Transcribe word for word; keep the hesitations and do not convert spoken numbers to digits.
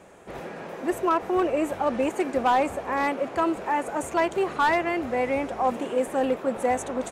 This smartphone is a basic device and it comes as a slightly higher end variant of the Acer Liquid Zest, which